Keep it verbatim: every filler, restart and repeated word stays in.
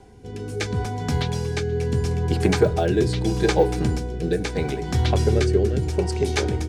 Ich bin für alles Gute offen und empfänglich. Affirmationen von Skin Learning.